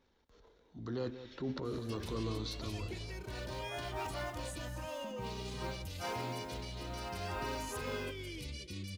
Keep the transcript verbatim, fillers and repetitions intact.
Блять, тупо знакомилась с тобой.